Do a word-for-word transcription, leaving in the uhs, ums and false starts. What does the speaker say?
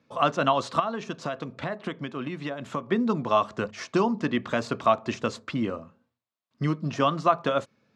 Als eine australische Zeitung Patrick mit Olivia in Verbindung brachte, stürmte die Presse praktisch das Pier. Newton-John sagte öffentlich,